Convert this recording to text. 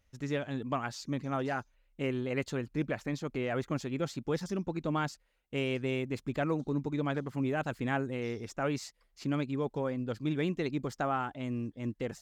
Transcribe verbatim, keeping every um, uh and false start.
Bueno, has mencionado ya el, el hecho del triple ascenso que habéis conseguido. Si puedes hacer un poquito más eh, de, de explicarlo con un poquito más de profundidad. Al final eh, estabais, si no me equivoco, en dos mil veinte, el equipo estaba en, en tercero.